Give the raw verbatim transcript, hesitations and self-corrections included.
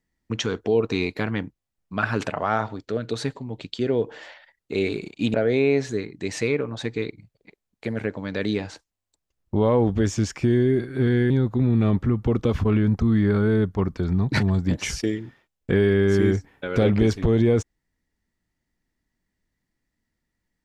mucho deporte y dedicarme más al trabajo y todo. Entonces como que quiero eh, ir a la vez de, de cero, no sé qué, qué me recomendarías. Wow, pues es que he tenido como un amplio portafolio en tu vida de deportes, ¿no? Como has dicho. Sí, sí, Eh, sí, la Tal verdad que vez sí. podrías